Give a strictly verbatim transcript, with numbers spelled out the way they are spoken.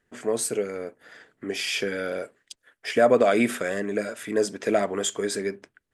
في مصر آه، مش آه، مش لعبة ضعيفة يعني، لا في ناس بتلعب وناس كويسة جدا.